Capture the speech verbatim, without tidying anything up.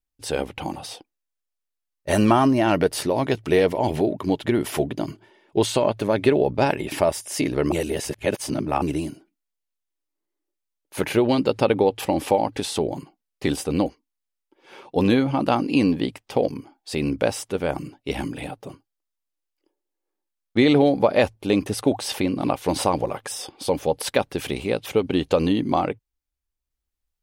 övertalas. En man i arbetslaget blev avog mot gruvfogden och sa att det var Gråberg fast silvermelesekretsen blandade in. Förtroendet hade gått från far till son, tills det nå. Och nu hade han invigt Tom, sin bäste vän, i hemligheten. Vilho var ättling till skogsfinnarna från Savolax som fått skattefrihet för att bryta ny mark